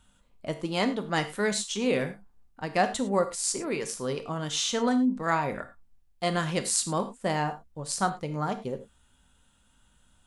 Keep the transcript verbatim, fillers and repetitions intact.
At the end of my first year, I got to work seriously on a Schilling briar, and I have smoked that, or something like it,